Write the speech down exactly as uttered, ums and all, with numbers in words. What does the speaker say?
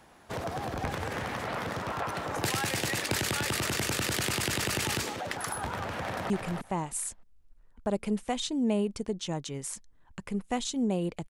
You confess. But a confession made to the judges, a confession made at